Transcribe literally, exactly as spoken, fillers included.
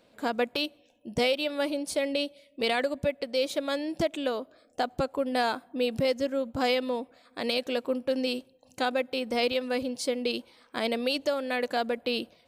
కాబట్టి ధైర్యం వహించండి. మీరు అడుగుపెట్టు దేశమంతట్లో తప్పకుండా మీ బెదురు భయము అనేకులకు ఉంటుంది. కాబట్టి ధైర్యం వహించండి. ఆయన మీతో ఉన్నాడు కాబట్టి